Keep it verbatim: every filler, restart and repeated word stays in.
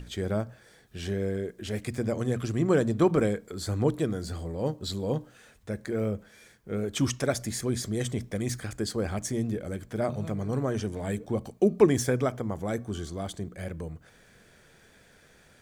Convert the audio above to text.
včera, že, že aj keď teda oni akože mimoriadne dobre zhmotnené zlo, zlo tak či už teraz v tých svojich smiešných teniskách, v tej svojej haciende Elektra, on tam má normálne, že vlajku, ako úplný sedlák tam má vlajku, že zvláštnym erbom.